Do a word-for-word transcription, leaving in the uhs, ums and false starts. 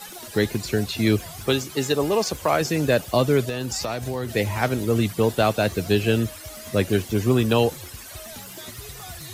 great concern to you. But is, is it a little surprising that other than Cyborg, they haven't really built out that division? Like there's there's really no